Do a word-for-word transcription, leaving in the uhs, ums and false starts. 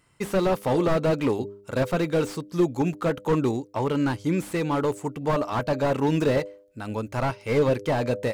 ಈ ಸಲ ಫೌಲ್ ಆದಾಗ್ಲೂ ರೆಫರಿಗಳ ಸುತ್ತಲೂ ಗುಂಪು ಕಟ್ಕೊಂಡು ಅವರನ್ನ ಹಿಂಸೆ ಮಾಡೋ ಫುಟ್ಬಾಲ್ ಆಟಗಾರರು ಅಂದ್ರೆ ನಂಗೊಂಥರ ಹೇವರ್ಕೆ ಆಗತ್ತೆ.